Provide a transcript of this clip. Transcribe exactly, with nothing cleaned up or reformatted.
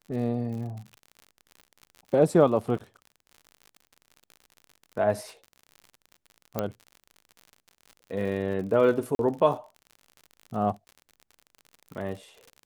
إيه، في آسيا ولا أفريقيا؟ في آسيا. حلو. آه، الدولة دي في أوروبا. اه. ماشي.